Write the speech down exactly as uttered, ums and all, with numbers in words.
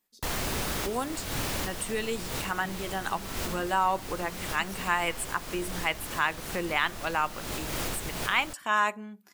Und natürlich kann man hier dann auch Urlaub oder Krankheits-, Abwesenheitstage für Lernurlaub und ähnliches mit eintragen.